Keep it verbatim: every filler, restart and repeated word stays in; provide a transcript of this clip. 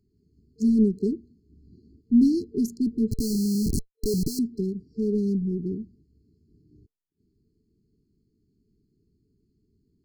यानी कि मैं उसकी परफॉर्मेंस को देखकर हैरान हो गई।